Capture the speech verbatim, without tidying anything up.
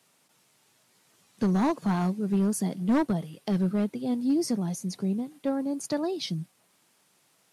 The log file reveals that nobody ever read the end-user license agreement during installation.